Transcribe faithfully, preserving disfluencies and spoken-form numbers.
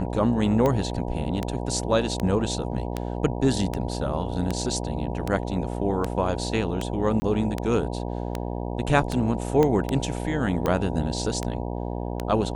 Montgomery nor his companion took the slightest notice of me, but busied themselves in assisting and directing the four or five sailors who were unloading the goods. The captain went forward, interfering rather than assisting. I was